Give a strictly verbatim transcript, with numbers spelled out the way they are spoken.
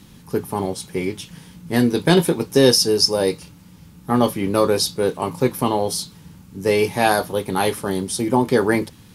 ClickFunnels page. And the benefit with this is, like, I don't know if you noticed, but on ClickFunnels they have like an iframe, so you don't get ranked